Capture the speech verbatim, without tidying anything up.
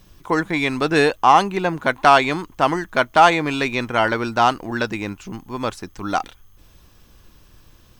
கொள்கை என்பது ஆங்கிலம் கட்டாயம், தமிழ் கட்டாயமில்லை என்ற அளவில்தான் உள்ளது என்றும் விமர்சித்துள்ளார்.